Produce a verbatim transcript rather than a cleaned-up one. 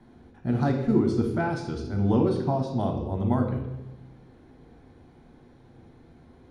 And Haiku is the fastest and lowest cost model on the market.